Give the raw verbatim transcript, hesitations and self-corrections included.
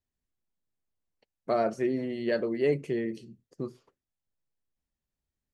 Parce, y a lo bien que